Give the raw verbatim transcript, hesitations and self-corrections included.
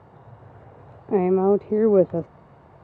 I am out here with a